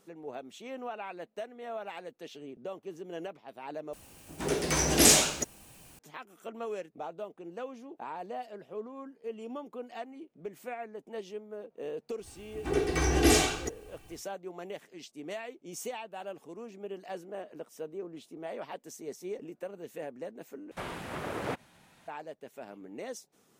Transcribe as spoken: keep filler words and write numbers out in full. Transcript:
المهمشين ولا على التنمية ولا على التشغيل. دونك لازمنا نبحث على م... تحقق الموارد، بعد دونك نلوجوا على الحلول اللي ممكن أني بالفعل تنجم ترسي اقتصادي ومناخ اجتماعي يساعد على الخروج من الأزمة الاقتصادية والاجتماعية وحتى السياسية اللي تردد فيها بلادنا في ال... على تفهم الناس